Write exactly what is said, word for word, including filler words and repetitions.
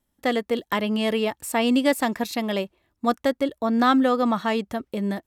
തലത്തിൽ അരങ്ങേറിയ സൈനിക സംഘർഷങ്ങളെ മൊത്തത്തിൽ ഒന്നാം ലോക മഹായുദ്ധം എന്ന്